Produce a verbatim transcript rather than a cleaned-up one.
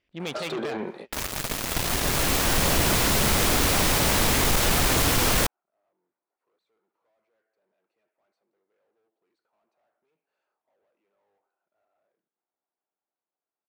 You may take it in.